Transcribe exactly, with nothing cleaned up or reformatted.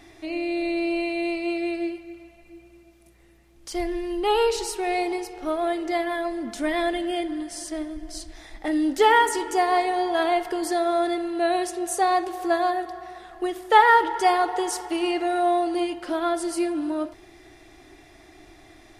Tenacious rain is pouring down, drowning innocence. And as you die, your life goes on, immersed inside the flood. Without a doubt, this fever only causes you more pain.